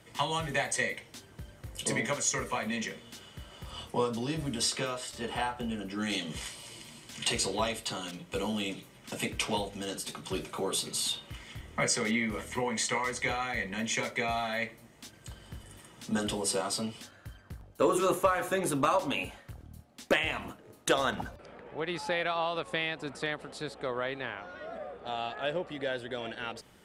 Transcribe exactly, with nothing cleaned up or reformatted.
How long did that take to become a certified ninja? Well, I believe we discussed it happened in a dream. It takes a lifetime, but only, I think, twelve minutes to complete the courses. All right, so are you a throwing stars guy, a nunchuck guy? Mental assassin. Those are the five things about me. Bam! Done. What do you say to all the fans in San Francisco right now? Uh, I hope you guys are going abs.